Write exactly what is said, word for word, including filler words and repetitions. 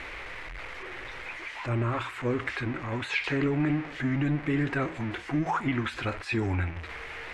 Danach folgten Ausstellungen, Bühnenbilder und Buchillustrationen.